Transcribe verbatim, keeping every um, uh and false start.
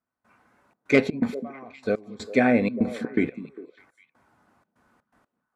Getting faster was gaining freedom.